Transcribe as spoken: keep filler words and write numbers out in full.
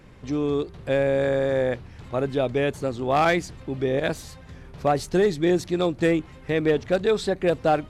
De, é, para diabetes asuais, U B S, faz três meses que não tem remédio. Cadê o secretário